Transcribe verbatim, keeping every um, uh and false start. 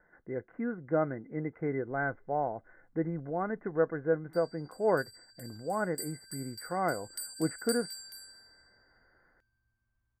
The accused gunman indicated last fall that he wanted to represent himself in court and wanted a speedy trial, which could have